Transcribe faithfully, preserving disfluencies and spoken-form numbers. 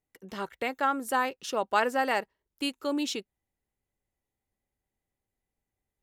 धाकटें काम जाय शॉपार जाल्यार ती कमी शिक